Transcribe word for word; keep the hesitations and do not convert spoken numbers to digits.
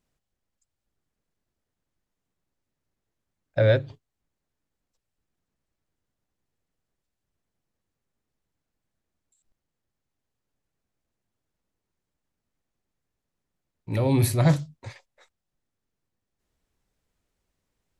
Evet. Ne olmuş lan?